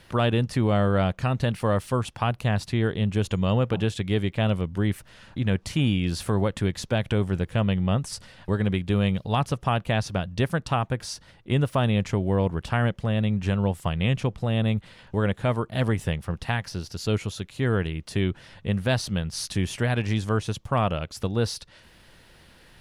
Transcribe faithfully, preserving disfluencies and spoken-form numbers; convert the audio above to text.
right into our uh, content for our first podcast here in just a moment, but just to give you kind of a brief, you know, tease for what to expect over the coming months, we're going to be doing lots of podcasts about different topics in the financial world, retirement planning, general financial planning. We're going to cover everything from taxes to Social Security to investments to strategies versus products. The list